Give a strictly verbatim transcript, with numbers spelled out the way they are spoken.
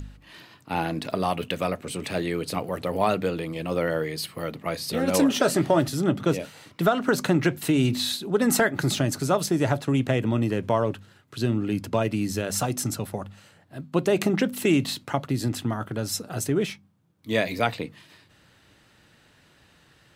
And a lot of developers will tell you it's not worth their while building in other areas where the prices yeah, are lower. It's an interesting point, isn't it? Because yeah. developers can drip feed within certain constraints, because obviously they have to repay the money they borrowed, presumably to buy these uh, sites and so forth. Uh, but they can drip feed properties into the market as, as they wish. Yeah, exactly.